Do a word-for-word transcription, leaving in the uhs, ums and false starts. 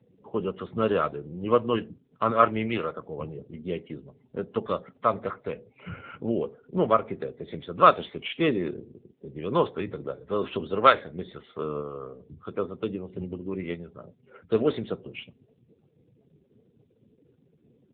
ходятся снаряды. Ни в одной армии мира такого нет, идиотизма. Это только в танках Т. Вот. Ну, марки Т. Т семьдесят два, Т шестьдесят четыре, Т девяносто и так далее. Это все взрывается вместе с... Хотя за Т девяносто не буду говорить, я не знаю. Т восемьдесят точно.